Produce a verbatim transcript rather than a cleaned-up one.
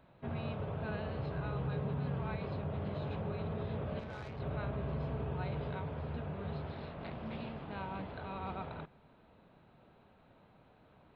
me because um, my women's rights have been destroyed. Women's rights have a decent life after divorce. That means that uh,